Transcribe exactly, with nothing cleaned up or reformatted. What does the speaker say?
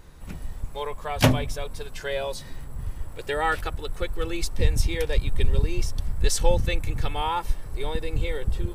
motocross bikes out to the trails. But there are a couple of quick release pins here that you can release. This whole thing can come off. The only thing here are two